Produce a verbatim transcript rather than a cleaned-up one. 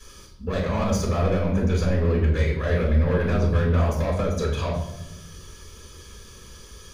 like honest about it. I don't think there's any really debate, right? I mean, Oregon has a very balanced offense. They're tough